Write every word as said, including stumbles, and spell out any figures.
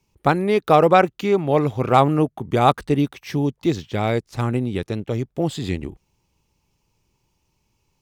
پنٛنہِ کارٕبارکہِ مۄل ہُرراونُک بیٛاکھ طریقہٕ چھُ تِژھ جاے ژھانٛڑٕنۍ ییٚتٮ۪ن تۄہہِ پۄنٛسہٕ زیٖنِو۔